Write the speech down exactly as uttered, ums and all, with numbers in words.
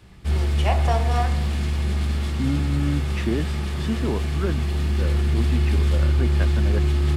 你觉得呢？嗯，确实，其实我人的数据久了会产生那个